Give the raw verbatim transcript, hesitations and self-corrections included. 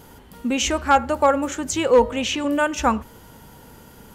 বিশ্ব খাদ্য কর্মসূচি ও কৃষি উন্নয়ন